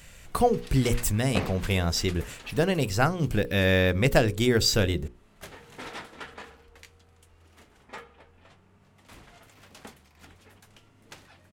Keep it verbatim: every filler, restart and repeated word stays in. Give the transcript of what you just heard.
complètement incompréhensible. Je donne un exemple, euh, Metal Gear Solid.